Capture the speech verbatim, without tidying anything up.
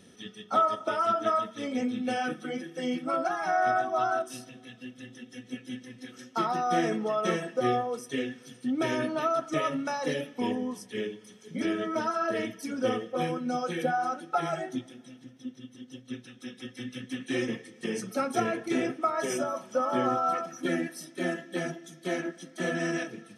All about nothing and everything all at once. I'm one of those melodramatic fools. You ride it to the bone, no doubt about it. Sometimes I give myself the creeps.